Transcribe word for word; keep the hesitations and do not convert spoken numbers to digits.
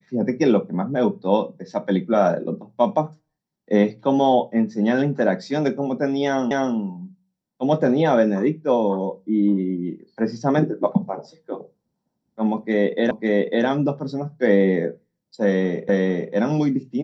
Fíjate que lo que más me gustó de esa película de los dos papas es cómo enseñan la interacción de cómo tenían, cómo tenía Benedicto y precisamente el Papa Francisco. Como que, era, que eran dos personas que se, eh, eran muy distintas.